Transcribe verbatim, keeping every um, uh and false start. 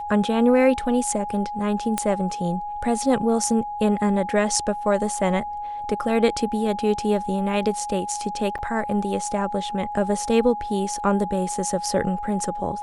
On January twenty-second, nineteen seventeen, President Wilson, in an address before the Senate, declared it to be a duty of the United States to take part in the establishment of a stable peace on the basis of certain principles.